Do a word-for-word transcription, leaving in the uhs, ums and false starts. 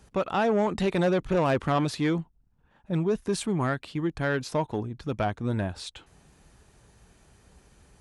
But I won't take another pill, I promise you." And with this remark he retired sulkily to the back of the nest.